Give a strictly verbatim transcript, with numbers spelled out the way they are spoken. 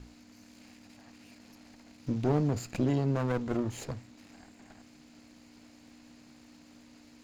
дом из клееного бруса.